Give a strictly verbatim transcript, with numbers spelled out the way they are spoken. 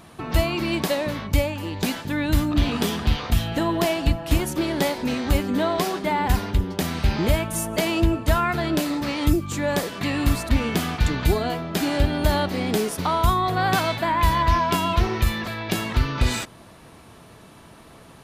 Baby, third date you threw me. The way you kissed me left me with no doubt. Next thing, darling, you introduced me to what good loving is all about.